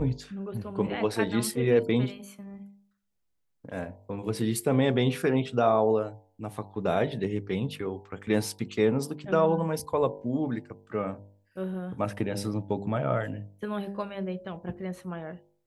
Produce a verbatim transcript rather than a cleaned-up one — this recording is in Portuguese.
muito. Não gostou Como muito. É, você cada um disse, teve é a bem, experiência, né? é, como você disse, também é bem diferente da aula na faculdade, de repente, ou para crianças pequenas, do que dar aula Aham, numa escola pública para aham. umas crianças um pouco maior, né? Você não recomenda, então, para criança maior?